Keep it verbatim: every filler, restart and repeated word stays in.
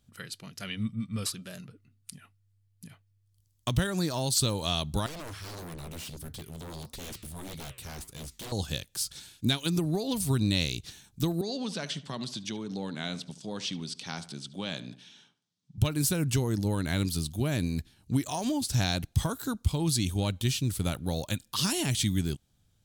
various points. I mean, m- mostly Ben, but you know, yeah. Apparently, also uh, Brian O'Halloran auditioned for T- the role of T S before he got cast as Gil Hicks. Now, in the role of Renee, the role was actually promised to Joey Lauren Adams before she was cast as Gwen. But instead of Joey Lauren Adams as Gwen, we almost had Parker Posey who auditioned for that role, and I actually really